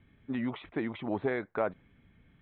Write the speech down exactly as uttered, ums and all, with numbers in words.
육십 세, 육십오 세까지